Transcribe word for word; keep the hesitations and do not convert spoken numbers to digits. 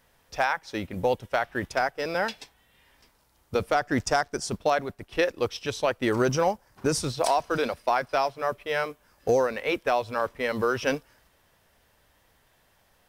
tack, so you can bolt a factory tack in there. The factory tack that's supplied with the kit looks just like the original. This is offered in a five thousand R P M or an eight thousand R P M version.